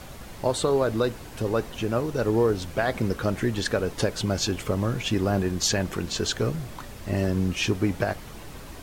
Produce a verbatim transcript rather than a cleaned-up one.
Also, I'd like to let you know that Aurora's back in the country. Just got a text message from her. She landed in San Francisco, and she'll be back